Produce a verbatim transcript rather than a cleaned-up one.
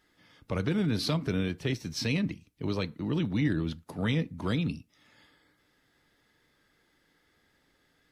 But I bit into something and it tasted sandy. It was like really weird. It was gra- grainy.